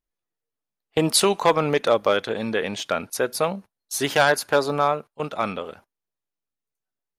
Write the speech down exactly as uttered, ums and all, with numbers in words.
Hinzu kommen Mitarbeiter in der Instandsetzung, Sicherheitspersonal und andere.